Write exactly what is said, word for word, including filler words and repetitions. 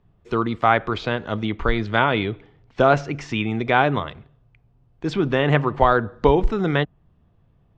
thirty-five percent of the appraised value, thus exceeding the guideline. This would then have required both of the mentioned